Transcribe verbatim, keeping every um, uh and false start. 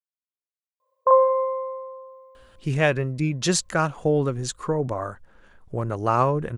He had indeed just got hold of his crowbar when a loud and